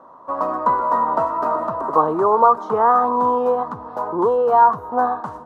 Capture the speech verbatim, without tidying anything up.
Твое молчание неясно.